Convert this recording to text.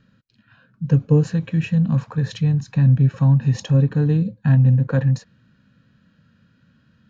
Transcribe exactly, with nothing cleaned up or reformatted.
The persecution of Christians can be found historically and in the current century.